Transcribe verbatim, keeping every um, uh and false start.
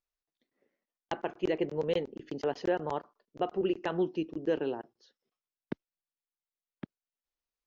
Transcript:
A partir d'aquest moment i fins a la seva mort va publicar multitud de relats.